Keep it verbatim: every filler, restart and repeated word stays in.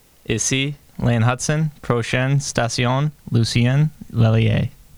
Issy, Lane Hudson, Prochaine Station, Lucien Lellier.